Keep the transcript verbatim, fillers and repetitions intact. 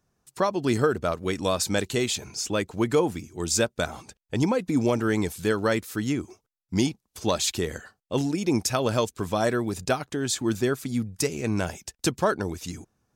You've probably heard about weight loss medications like Wegovy or Zepbound, and you might be wondering if they're right for you. Meet PlushCare, a leading telehealth provider with doctors who are there for you day and night to partner with you